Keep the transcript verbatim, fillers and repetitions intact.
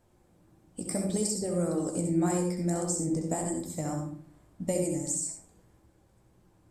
He completed a role in Mike Mills' independent film, "Beginners".